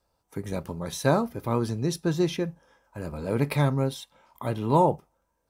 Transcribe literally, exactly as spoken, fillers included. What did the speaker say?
For example, myself, if I was in this position, I'd have a load of cameras, I'd lob